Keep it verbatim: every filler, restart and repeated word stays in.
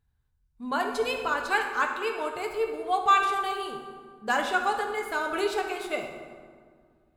મંચની પાછળ આટલી મોટેથી બૂમો પાડશો નહીં. દર્શકો તમને સાંભળી શકે છે.